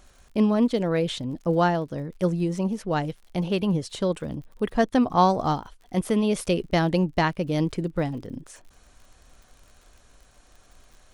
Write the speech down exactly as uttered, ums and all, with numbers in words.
In one generation, a Wilder, ill-using his wife and hating his children, would cut them all off and send the estate bounding back again to the Brandons.